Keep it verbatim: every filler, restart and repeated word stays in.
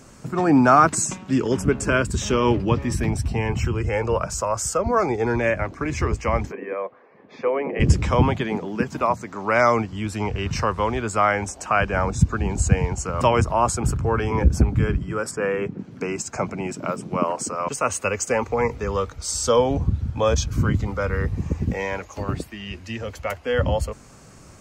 Definitely not the ultimate test to show what these things can truly handle. I saw somewhere on the internet, and I'm pretty sure it was John's video, showing a Tacoma getting lifted off the ground using a Charvonia Designs tie down, which is pretty insane. So it's always awesome supporting some good U S A based companies as well. So just aesthetic standpoint, they look so much freaking better. And of course the D hooks back there also